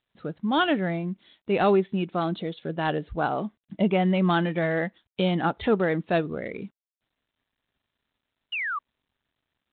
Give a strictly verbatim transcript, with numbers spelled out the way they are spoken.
with monitoring, they always need volunteers for that as well. Again, they monitor in October and February.